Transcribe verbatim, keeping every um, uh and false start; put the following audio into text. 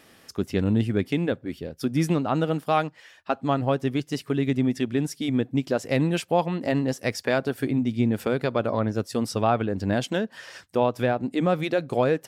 diskutieren und nicht über Kinderbücher. Zu diesen und anderen Fragen hat mein heute wichtig Kollege Dimitri Blinski mit Niklas N. gesprochen. N. ist Experte für indigene Völker bei der Organisation Survival International. Dort werden immer wieder Gräuel